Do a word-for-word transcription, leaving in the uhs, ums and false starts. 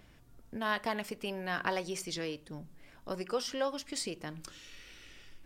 να κάνει αυτή την αλλαγή στη ζωή του. Ο δικός σου λόγος ποιος ήταν?